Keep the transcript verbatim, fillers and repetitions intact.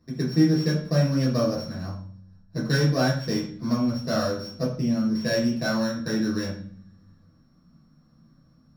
We could see the ship plainly above us now, a gray-black shape among the stars up beyond the shaggy tower and crater rim.